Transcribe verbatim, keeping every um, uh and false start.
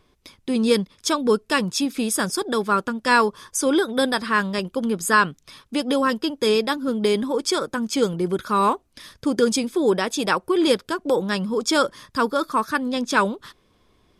Tuy nhiên, trong bối cảnh chi phí sản xuất đầu vào tăng cao, số lượng đơn đặt hàng ngành công nghiệp giảm, việc điều hành kinh tế đang hướng đến hỗ trợ tăng trưởng để vượt khó. Thủ tướng Chính phủ đã chỉ đạo quyết liệt các bộ ngành hỗ trợ, tháo gỡ khó khăn nhanh chóng,